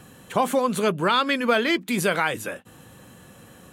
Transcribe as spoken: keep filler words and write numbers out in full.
Ich hoffe, unsere Brahmin überlebt diese Reise.